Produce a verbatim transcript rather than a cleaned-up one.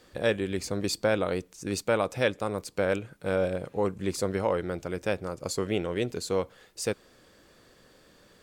är det liksom, vi spelar, ett, vi spelar ett helt annat spel eh, och liksom vi har ju mentaliteten att alltså vinner vi inte så sätter